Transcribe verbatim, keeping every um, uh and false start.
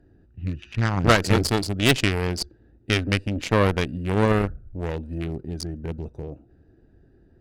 huge challenge. Right. So, so, so the issue is is making sure that your worldview is a biblical